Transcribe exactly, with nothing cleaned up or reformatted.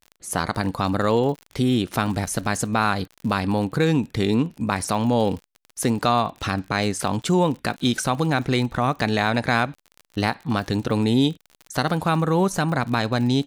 สารพันความรู้ที่ฟังแบบสบายๆบ่ายโมงครึ่งถึงบ่ายสองโมงซึ่งก็ผ่านไปสองช่วงกับอีกสองผลงานเพลงเพราะกันแล้วนะครับและมาถึงตรงนี้สารพันความรู้สำหรับบ่ายวันนี้